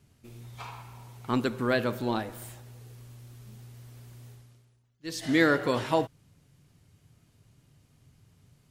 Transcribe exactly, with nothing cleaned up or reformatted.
on the bread of life. This miracle helped